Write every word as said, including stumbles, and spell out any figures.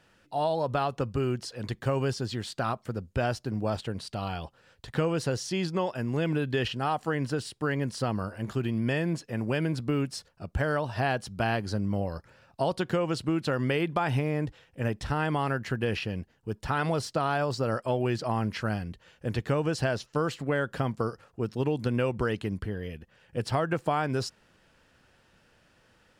All about the boots, and Tecovas is your stop for the best in Western style. Tecovas has seasonal and limited edition offerings this spring and summer, including men's and women's boots, apparel, hats, bags, and more. All Tecovas boots are made by hand in a time-honored tradition with timeless styles that are always on trend. And Tecovas has first wear comfort with little to no break-in period. It's hard to find this